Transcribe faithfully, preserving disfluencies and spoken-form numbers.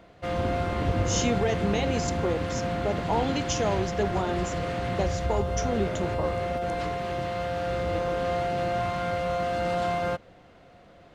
She read many scripts, but only chose the ones that spoke truly to her.